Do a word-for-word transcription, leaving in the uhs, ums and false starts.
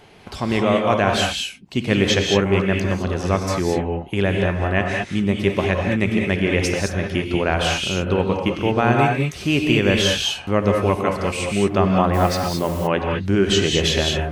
Ha még az adás kikerülésekor még nem tudom, hogy ez az akció életben van-e, mindenképp, a het, mindenképp megéri ezt a hetvenkét órás dolgot kipróbálni. hét éves World of Warcraftos múltammal én azt mondom, hogy bőségesen